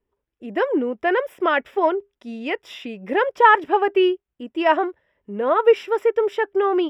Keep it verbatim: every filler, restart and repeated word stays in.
इदं नूतनं स्मार्ट्ऴोन् कियत् शीघ्रं चार्ज् भवति इति अहं न विश्वसितुं शक्नोमि!